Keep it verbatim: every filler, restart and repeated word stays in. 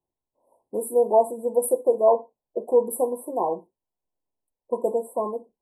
nesse negócio de você pegar o, o clube só no final. Porque a pessoa